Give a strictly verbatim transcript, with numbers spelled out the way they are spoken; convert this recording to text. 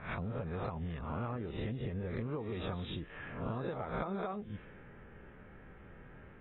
糖粉在上面啊，让它有甜甜的，跟肉桂香气，然后再把刚刚